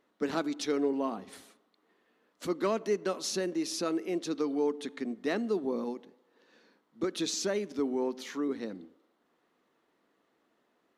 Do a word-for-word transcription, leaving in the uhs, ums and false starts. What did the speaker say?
but have eternal life. For God did not send his Son into the world to condemn the world, but to save the world through him.